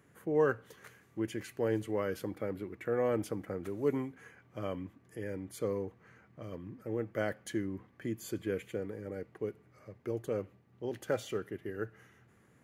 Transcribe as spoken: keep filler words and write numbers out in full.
before, which explains why sometimes it would turn on, sometimes it wouldn't. Um, and so um, I went back to Pete's suggestion and I put uh, built a, a little test circuit here